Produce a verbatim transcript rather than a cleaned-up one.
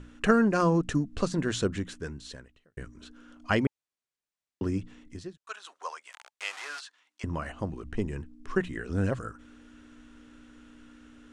Turn now to pleasanter subjects than sanitariums. I mean, is as good as well again, and is, in my humble opinion, prettier than ever.